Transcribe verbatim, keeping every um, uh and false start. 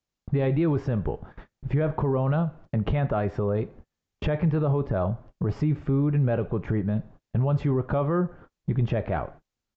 The idea was simple. If you have corona and can't isolate, check into the hotel, receive food and medical treatment, and once you recover, you can check out.